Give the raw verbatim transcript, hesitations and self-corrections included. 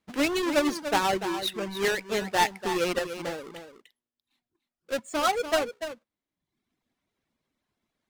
bringing those values when you're in that creative mode. It's all about